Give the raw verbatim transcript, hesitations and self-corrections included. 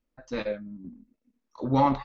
um, one